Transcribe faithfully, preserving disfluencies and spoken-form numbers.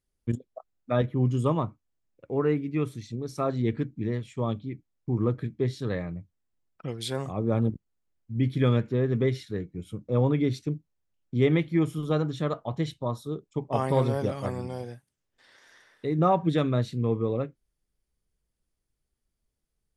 Güzel. Belki ucuz ama oraya gidiyorsun şimdi sadece yakıt bile şu anki kurla kırk beş lira yani. Tabii canım. Abi hani bir kilometreye de beş lira yakıyorsun. E onu geçtim. Yemek yiyorsun zaten dışarıda ateş pahası çok Aynen aptalca öyle, fiyatlar. aynen öyle. E ne yapacağım ben şimdi hobi olarak?